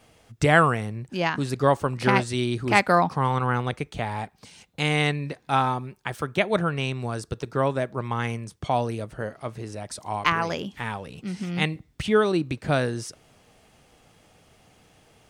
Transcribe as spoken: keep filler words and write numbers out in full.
Darren, yeah. who's the girl from Jersey, cat, who's cat girl. crawling around like a cat. And um, I forget what her name was, but the girl that reminds Paulie of her of his ex, Aubrey. Allie. Allie. Mm-hmm. And purely because